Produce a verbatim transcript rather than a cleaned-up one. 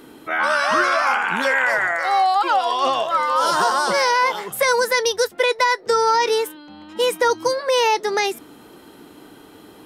Ah, são os amigos predadores. Estou com medo, mas